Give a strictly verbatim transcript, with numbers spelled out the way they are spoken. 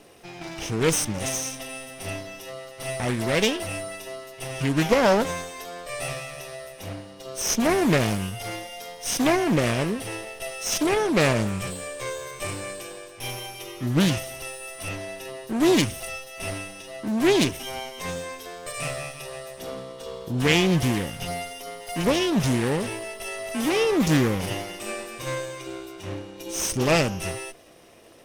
Christmas. Are you ready? Here we go. Snowman, snowman, snowman. Wreath, wreath, wreath. Reindeer, reindeer, reindeer. Sled,